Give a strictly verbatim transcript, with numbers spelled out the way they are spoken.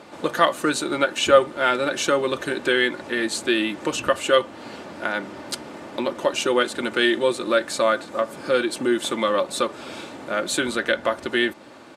look out for us at the next show. Uh, the next show we're looking at doing is the Bushcraft show. Um, I'm not quite sure where it's going to be. It was at Lakeside. I've heard it's moved somewhere else. So uh, as soon as I get back to being